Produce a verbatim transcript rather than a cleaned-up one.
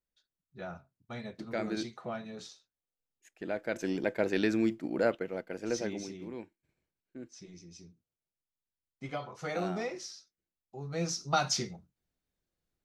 Ya, imagínate En uno con cambio, cinco años. es que la cárcel, la cárcel es muy dura, pero la cárcel es algo Sí, muy sí, duro. Mm. sí, sí, sí. Digamos, fuera un Ah, mes, un mes máximo.